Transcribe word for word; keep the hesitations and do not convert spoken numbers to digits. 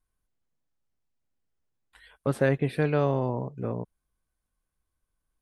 O sabés que yo lo, lo,